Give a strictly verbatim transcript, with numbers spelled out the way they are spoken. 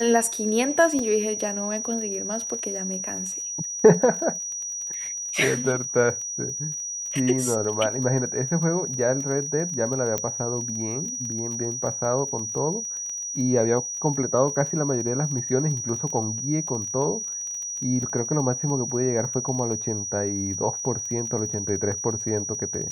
en las quinientas y yo dije, ya no voy a conseguir más porque ya me cansé. Te tortaste. Sí, normal. Imagínate, ese juego, ya el Red Dead, ya me lo había pasado bien, bien, bien pasado con todo. Y había completado casi la mayoría de las misiones, incluso con guía y con todo. Y creo que lo máximo que pude llegar fue como al ochenta y dos por ciento, al ochenta y tres por ciento que te,